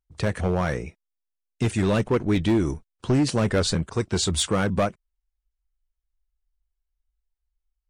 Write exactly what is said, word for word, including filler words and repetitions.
Tech Hawaii. If you like what we do, please like us and click the subscribe button.